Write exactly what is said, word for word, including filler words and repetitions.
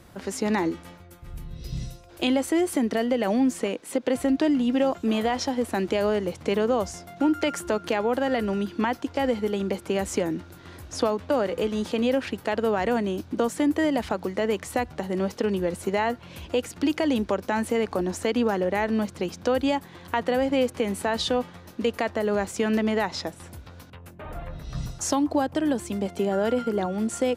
profesional. En la sede central de la UNCE se presentó el libro Medallas de Santiago del Estero dos, un texto que aborda la numismática desde la investigación. Su autor, el ingeniero Ricardo Barone, docente de la Facultad de Exactas de nuestra universidad, explica la importancia de conocer y valorar nuestra historia a través de este ensayo de catalogación de medallas. Son cuatro los investigadores de la UNCE